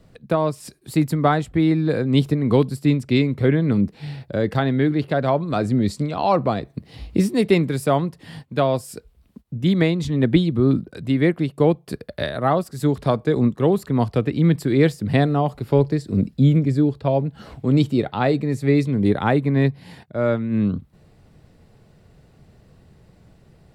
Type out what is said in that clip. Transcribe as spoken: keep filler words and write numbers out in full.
dass sie zum Beispiel nicht in den Gottesdienst gehen können und äh, keine Möglichkeit haben, weil sie müssen ja arbeiten. Ist es nicht interessant, dass die Menschen in der Bibel, die wirklich Gott äh, rausgesucht hatte und groß gemacht hatte, immer zuerst dem Herrn nachgefolgt ist und ihn gesucht haben und nicht ihr eigenes Wesen und ihr eigene ähm,